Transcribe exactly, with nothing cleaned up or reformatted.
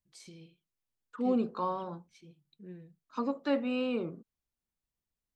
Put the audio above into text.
그치. 되게 좋으니까. 좋지. 응. 가격 대비